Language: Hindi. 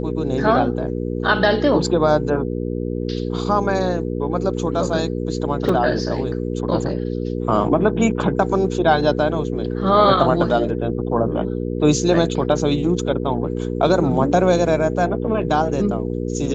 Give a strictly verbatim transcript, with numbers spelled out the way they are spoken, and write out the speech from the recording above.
कोई कोई नहीं भी हाँ डालता है। आप डालते हो? उसके बाद हाँ मैं मतलब छोटा सा ओके, एक पीस टमाटर डाल छोटा देता सा हूँ, एक एक छोटा सा। ओके। हाँ मतलब कि खट्टापन फिर आ जाता है ना उसमें, अगर हाँ वो टमाटर डाल है। देते हैं तो थोड़ा सा, तो इसलिए मैं राइट। छोटा सा यूज करता हूँ। बट अगर हम्म मटर वगैरह रहता है ना तो मैं डाल देता हूँ,